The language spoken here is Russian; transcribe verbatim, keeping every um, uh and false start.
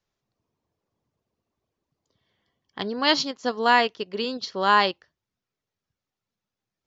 анимешница в лайке гринч лайк